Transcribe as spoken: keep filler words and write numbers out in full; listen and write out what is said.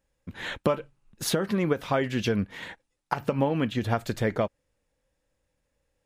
But certainly with hydrogen, at the moment you'd have to take up